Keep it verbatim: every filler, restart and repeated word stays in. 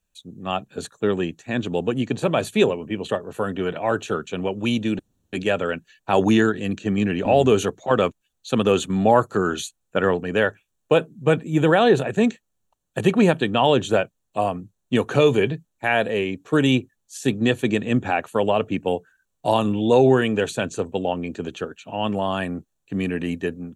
not as clearly tangible, but you can sometimes feel it when people start referring to it, our church and what we do together and how we're in community. All those are part of some of those markers that are ultimately there. But but the reality is, I think I think we have to acknowledge that um, you know, COVID had a pretty significant impact for a lot of people on lowering their sense of belonging to the church. Online community didn't